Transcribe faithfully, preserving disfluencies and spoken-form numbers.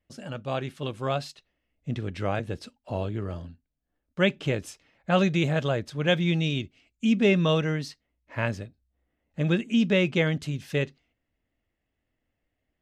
and a body full of rust into a drive that's all your own. Brake kits, L E D headlights, whatever you need, eBay Motors has it. And with eBay Guaranteed Fit,